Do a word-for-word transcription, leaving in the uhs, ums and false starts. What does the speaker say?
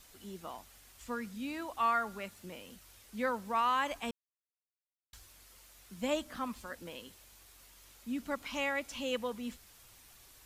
evil, for you are with me. Your rod and they comfort me. You prepare a table before